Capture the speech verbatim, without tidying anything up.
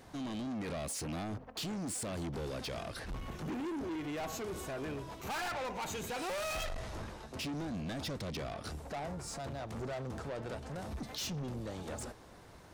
Ananın mirasına kim sahip olacak? Bir milyasın senin, karabalı başın senin! Kime ne çatacak? Ben sana buranın kvadratına iki binden yazarım.